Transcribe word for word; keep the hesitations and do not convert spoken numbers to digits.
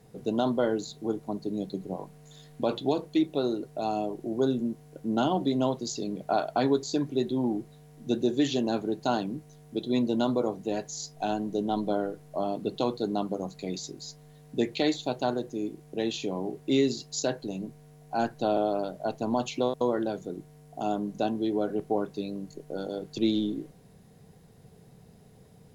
the numbers will continue to grow. But what people uh, will now be noticing, uh, I would simply do the division every time between the number of deaths and the number, uh, the total number of cases. The case fatality ratio is settling at a, at a much lower level um, than we were reporting uh, three